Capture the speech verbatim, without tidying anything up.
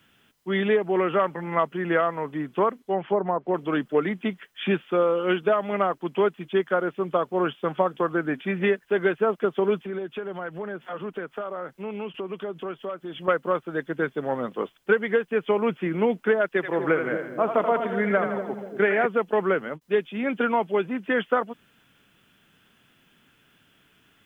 cu Ilie Bolojan până în aprilie anul viitor, conform acordului politic, și să își dea mâna cu toții cei care sunt acolo și sunt factori de decizie, să găsească soluțiile cele mai bune, să ajute țara, nu, nu să o ducă într-o situație și mai proastă decât este momentul ăsta. Trebuie găsite soluții, nu create probleme. Asta face Grindeanu. Creează probleme. Deci intri în opoziție și s-ar putea